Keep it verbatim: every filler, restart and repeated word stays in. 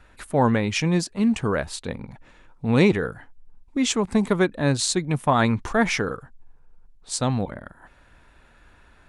formation is interesting. Later, we shall think of it as signifying pressure somewhere.